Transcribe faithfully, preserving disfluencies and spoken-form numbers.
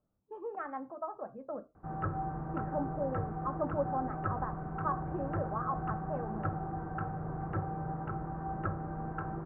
งานนั้นกูต้องสวยที่สุดสีชมพูเอาชมพูโทนไหนเอาแบบฮอตพิงค์หรือว่าเอาพาสเทล